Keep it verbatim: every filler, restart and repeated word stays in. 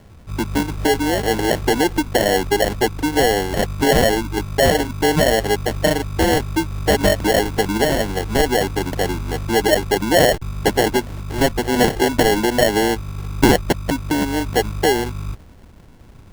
Sucedería en la genética organizativa actual está el tema de rechazar todo sistema de autoridad, no de autoritarismo, sino de autoridad. Entonces, no tenemos un problema de